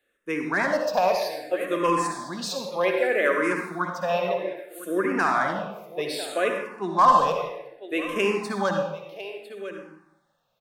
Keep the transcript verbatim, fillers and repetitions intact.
They ran a test of the most recent breakout area, four ten forty-nine. They spiked below it. They came to an